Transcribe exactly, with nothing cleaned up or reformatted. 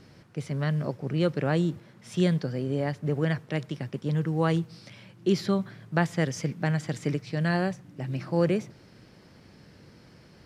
que se me han ocurrido, pero hay cientos de ideas, de buenas prácticas que tiene Uruguay. Eso va a ser, van a ser seleccionadas las mejores